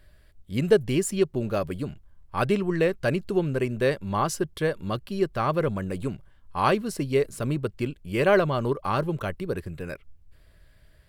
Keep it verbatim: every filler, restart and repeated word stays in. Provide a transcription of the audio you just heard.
இந்தத் தேசியப் பூங்காவையும் அதில் உள்ள தனித்துவம் நிறைந்த மாசற்ற மக்கிய தாவர மண்ணையும் ஆய்வு செய்ய சமீபத்தில் ஏராளமானோர் ஆர்வம் காட்டி வருகின்றனர்.